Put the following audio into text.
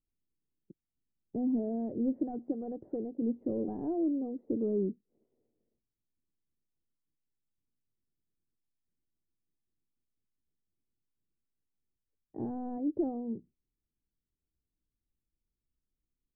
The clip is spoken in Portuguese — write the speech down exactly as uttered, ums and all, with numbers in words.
Aham. E o final de semana tu foi naquele show lá ou não chegou aí? Ah, então.